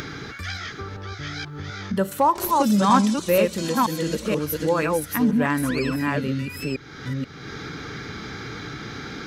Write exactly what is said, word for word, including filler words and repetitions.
The fox could not bear to listen to the crow's voice and ran away narrowly.